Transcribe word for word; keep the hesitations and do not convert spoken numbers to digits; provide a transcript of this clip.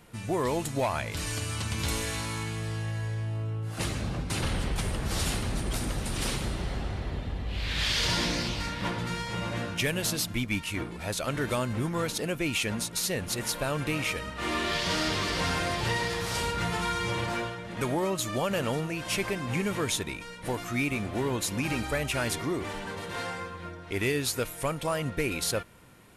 worldwide. Genesis B B Q has undergone numerous innovations since its foundation. The world's one and only chicken university for creating world's leading franchise group. It is the frontline base of